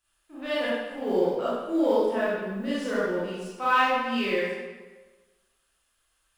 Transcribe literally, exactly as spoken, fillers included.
Been a fool, a fool to have been miserable these five years.